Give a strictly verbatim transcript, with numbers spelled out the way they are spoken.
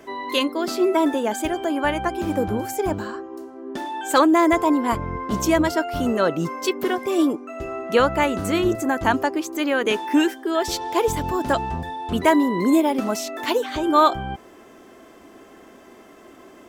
健康診断で痩せろと言われたけれどどうすれば？そんなあなたには一山食品のリッチプロテイン。業界随一のタンパク質量で空腹をしっかりサポート。ビタミンミネラルもしっかり配合。